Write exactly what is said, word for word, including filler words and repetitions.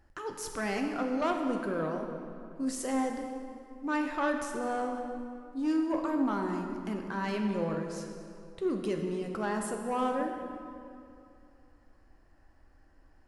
Out sprang a lovely girl who said, "My heart's love, you are mine and I am yours. Do give me a glass of water."